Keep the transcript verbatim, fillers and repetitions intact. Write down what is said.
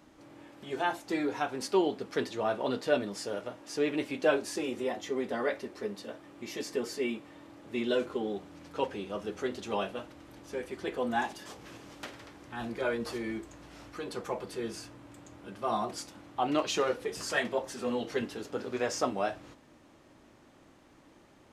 You have to have installed the printer driver on the terminal server, so even if you don't see the actual redirected printer, you should still see the local copy of the printer driver. So if you click on that and go into Printer Properties Advanced, I'm not sure if it's the same box as on all printers, but it'll be there somewhere.